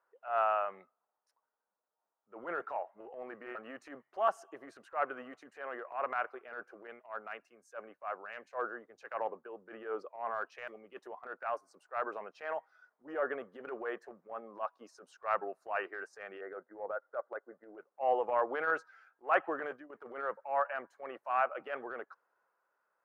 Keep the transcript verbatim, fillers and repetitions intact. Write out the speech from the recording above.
um, the winner call will only be on YouTube. Plus, if you subscribe to the YouTube channel, you're automatically entered to win our nineteen seventy-five Ram Charger. You can check out all the build videos on our channel. When we get to one hundred thousand subscribers on the channel, we are going to give it away to one lucky subscriber. We'll fly you here to San Diego, do all that stuff like we do with all of our winners, like we're going to do with the winner of R M twenty-five. Again, we're going to